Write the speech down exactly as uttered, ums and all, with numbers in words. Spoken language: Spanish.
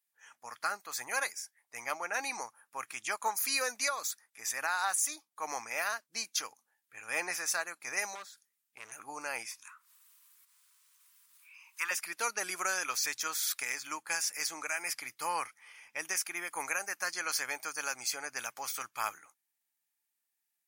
Por tanto, señores, tengan buen ánimo, porque yo confío en Dios, que será así como me ha dicho, pero es necesario que demos en alguna isla. El escritor del libro de los Hechos, que es Lucas, es un gran escritor. Él describe con gran detalle los eventos de las misiones del apóstol Pablo.